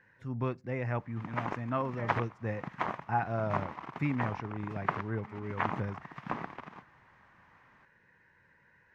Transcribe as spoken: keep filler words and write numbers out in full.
two books, they'll help you. You know what I'm saying? Those are books that I uh female should read, like for real, for real, because